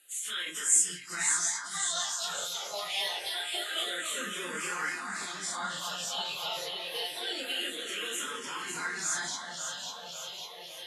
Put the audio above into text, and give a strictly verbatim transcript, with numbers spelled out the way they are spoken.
It's time to see grass.